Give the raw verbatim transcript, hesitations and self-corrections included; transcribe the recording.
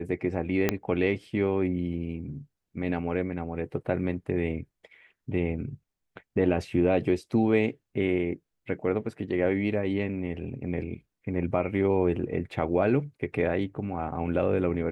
desde que salí del colegio y me enamoré, me enamoré totalmente de, de, de la ciudad. Yo estuve, eh, recuerdo pues que llegué a vivir ahí en el, en el, en el barrio El, El Chagualo, que queda ahí como a, a un lado de la